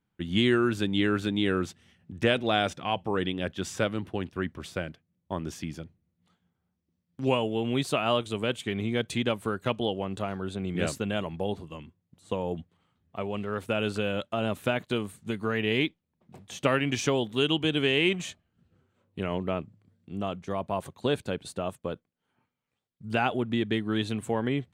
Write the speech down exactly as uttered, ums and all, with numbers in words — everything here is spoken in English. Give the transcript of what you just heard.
for years and years and years, dead last, operating at just seven point three percent on the season. Well, when we saw Alex Ovechkin, he got teed up for a couple of one-timers, and he missed yeah. the net on both of them. So I wonder if that is a, an effect of the grade eight starting to show a little bit of age. You know, not not drop off a cliff type of stuff, but that would be a big reason for me.